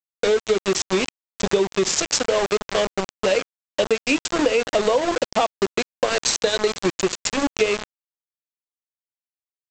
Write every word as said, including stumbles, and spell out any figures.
earlier this week to go to six and oh in conference play, and they each remain alone atop the Big Five standings with just two games